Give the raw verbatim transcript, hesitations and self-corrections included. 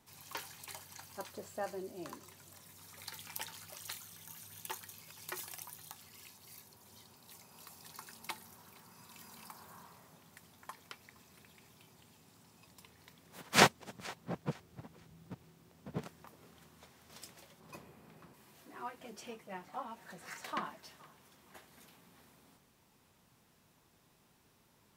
up to seven eighths. Now I can take that off because it's hot.